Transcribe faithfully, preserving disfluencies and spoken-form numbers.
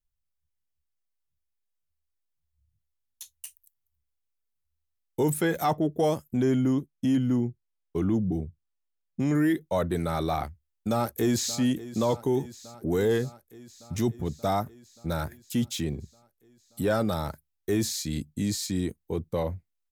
Ofe akwụkwọ n'elu ilu olugbo, nri ọdịnala na-esi n'ọkụ wee jupụta na kichin ya na-esi isi ụtọ.